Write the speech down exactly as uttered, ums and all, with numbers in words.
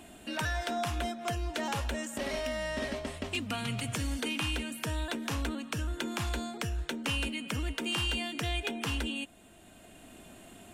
लायों में पंजाब से बांध चुंदड़ियों साको तो तेर धोती अगर की